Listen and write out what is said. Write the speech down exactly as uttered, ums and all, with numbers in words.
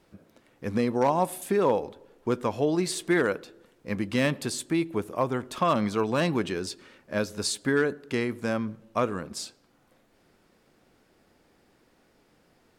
And they were all filled with the Holy Spirit and began to speak with other tongues or languages as the Spirit gave them utterance.